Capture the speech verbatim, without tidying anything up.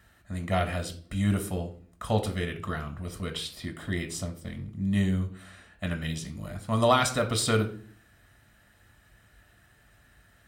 And then God has beautiful, cultivated ground with which to create something new and amazing with. Well, in the last episode